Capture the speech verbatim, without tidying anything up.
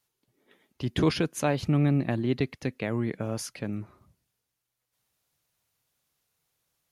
Die Tuschezeichnungen erledigte Gary Erskine.